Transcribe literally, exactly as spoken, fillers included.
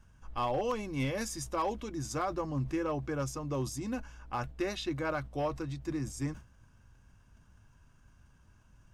A O N S está autorizado a manter a operação da usina até chegar à cota de trezentos